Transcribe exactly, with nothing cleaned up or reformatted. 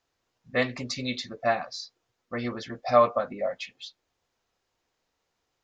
then continued to the pass, where he was repelled by the archers.